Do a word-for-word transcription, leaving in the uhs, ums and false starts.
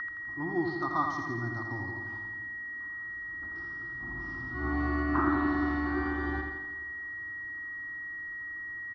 luvusta kaksikymmentäkolme.